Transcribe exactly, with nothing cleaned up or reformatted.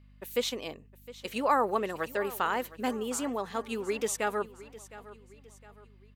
Proficient in. If you are a woman over thirty-five, magnesium will help you rediscover